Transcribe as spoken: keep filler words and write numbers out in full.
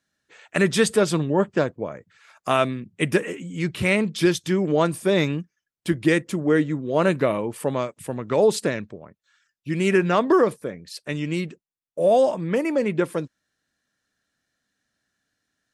And it just doesn't work that way. Um, it, you can't just do one thing to get to where you want to go from a, from a goal standpoint. You need a number of things, and you need all many, many different